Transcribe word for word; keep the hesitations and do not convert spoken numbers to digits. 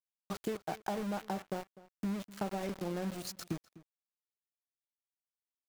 à Alma Ata, où il travaille dans l'industrie.